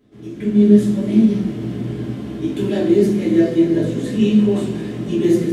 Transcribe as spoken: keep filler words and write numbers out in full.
y tú vives con ella. Y tú la ves que ella atiende a sus hijos y ves que